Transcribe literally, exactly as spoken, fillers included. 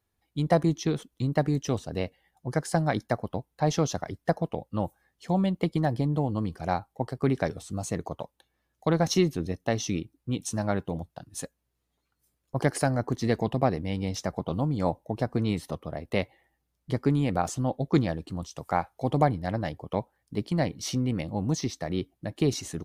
インタビュー中、インタビュー調査でお客さんが言ったこと、対象者が言ったことの表面的な言動のみから顧客理解を済ませること。これが史実絶対主義につながると思ったんです。お客さんが口で言葉で明言したことのみを顧客ニーズと捉えて、逆に言えばその奥にある気持ちとか言葉にならないこと、できない心理面を無視したり軽視する